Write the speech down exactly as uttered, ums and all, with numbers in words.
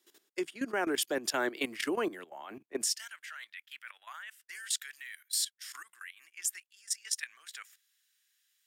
If you'd rather spend time enjoying your lawn instead of trying to keep it alive, there's good news. TruGreen is the easiest and most affordable